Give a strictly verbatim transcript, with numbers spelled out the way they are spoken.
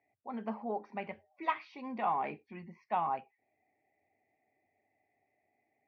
One of the hawks made a flashing dive through the sky.